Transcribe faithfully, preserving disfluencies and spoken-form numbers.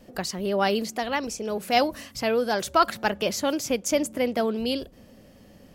que seguiu a Instagram, i si no ho feu, sereu dels pocs, perquè són set-cents trenta-un mil